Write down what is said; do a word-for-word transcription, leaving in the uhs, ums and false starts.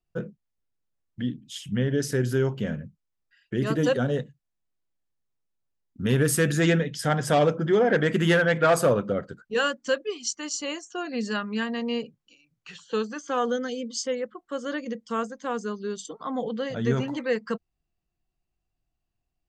bir meyve sebze yok yani. Belki ya de tabii. Yani meyve sebze yemek hani sağlıklı diyorlar ya, belki de yememek daha sağlıklı artık. Ya tabii işte şeye söyleyeceğim yani hani sözde sağlığına iyi bir şey yapıp pazara gidip taze taze alıyorsun ama o da Ay dediğin yok. gibi